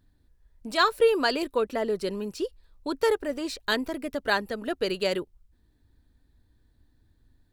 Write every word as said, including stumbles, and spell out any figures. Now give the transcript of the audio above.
జాఫ్రీ మలేర్కోట్లాలో జన్మించి, ఉత్తరప్రదేశ్ అంతర్గత ప్రాంతంలో పెరిగారు.